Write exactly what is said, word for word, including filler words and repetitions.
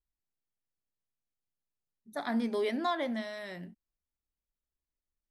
진짜? 아니, 너 옛날에는